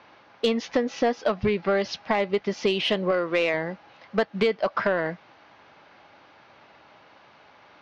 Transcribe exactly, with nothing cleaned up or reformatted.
Instances of reverse privatization were rare, but did occur.